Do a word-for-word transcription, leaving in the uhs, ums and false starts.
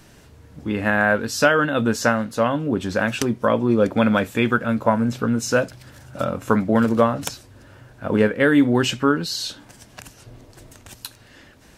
We have Siren of the Silent Song, which is actually probably like one of my favorite uncommons from this set, uh, from Born of the Gods. Uh, we have Aerie Worshippers.